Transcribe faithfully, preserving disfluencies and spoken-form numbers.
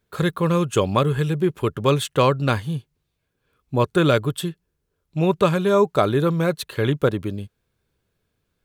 ପାଖରେ କ'ଣ ଆଉ ଜମାରୁ ହେଲେ ବି ଫୁଟବଲ ଷ୍ଟଡ୍ ନାହିଁ? ମତେ ଲାଗୁଚି ମୁଁ ତା'ହେଲେ ଆଉ କାଲିର ମ୍ୟାଚ୍ ଖେଳିପାରିବିନି ।